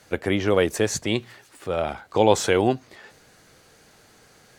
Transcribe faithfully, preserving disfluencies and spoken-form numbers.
krížovej cesty v Koloseu.